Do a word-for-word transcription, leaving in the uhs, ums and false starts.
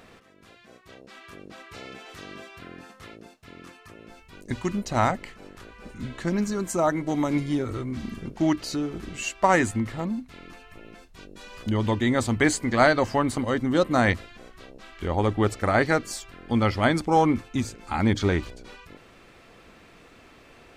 Guten Tag. Können Sie uns sagen, wo man hier ähm, gut äh, speisen kann? Ja, da ging es am besten gleich da vorne zum alten Wirt rein. Der hat ein gutes Gereicherts und ein Schweinsbraten ist auch nicht schlecht.